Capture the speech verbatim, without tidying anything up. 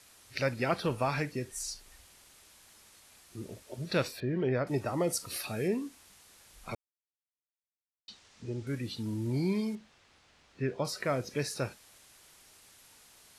Gladiator war halt jetzt ein guter Film. Er hat mir damals gefallen. Aber den würde ich nie den Oscar als bester